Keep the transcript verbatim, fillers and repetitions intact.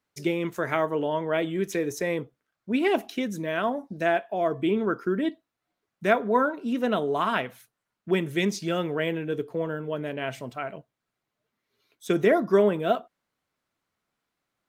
game for however long, right? You would say the same. We have kids now that are being recruited that weren't even alive when Vince Young ran into the corner and won that national title. So they're growing up.